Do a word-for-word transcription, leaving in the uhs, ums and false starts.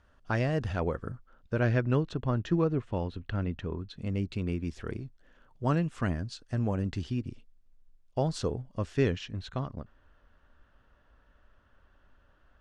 I add, however, that I have notes upon two other falls of tiny toads in eighteen eighty-three, one in France and one in Tahiti. Also, a fish in Scotland.